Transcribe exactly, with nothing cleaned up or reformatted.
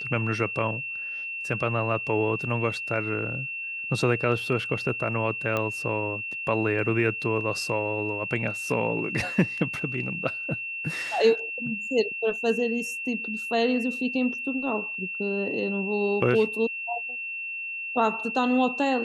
mesmo no Japão, sempre a andar de um lado para o outro, não gosto de estar, uh, não sou daquelas pessoas que gostam de estar no hotel só tipo a ler o dia todo ao sol ou a apanhar sol, para mim não dá. Ah, Eu costumo dizer, para fazer esse tipo de férias, eu fico em Portugal, porque eu não vou para o Pois, outro lado, pá, para estar num hotel